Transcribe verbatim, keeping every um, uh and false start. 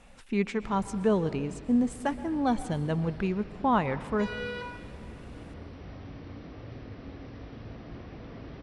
future possibilities in the second lesson than would be required for a